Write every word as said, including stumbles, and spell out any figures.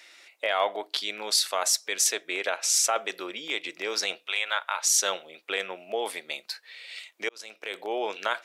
É algo que nos faz perceber a sabedoria de Deus em plena ação, em pleno movimento. Deus empregou na